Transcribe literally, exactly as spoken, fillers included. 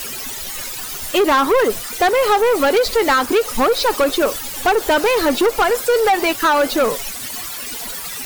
એ રાહુલ, તમે હવે વરિષ્ઠ નાગરિક હોઈ શકો છો, પણ તમે હજુ પણ સુંદર દેખાઓ છો.